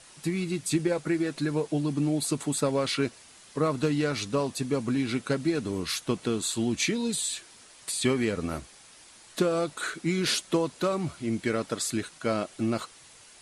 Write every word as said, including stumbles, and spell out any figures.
видеть тебя!» — приветливо улыбнулся Фусаваши. «Правда, я ждал тебя ближе к обеду. Что-то случилось?» «Все верно». «Так, и что там?» — император слегка нах...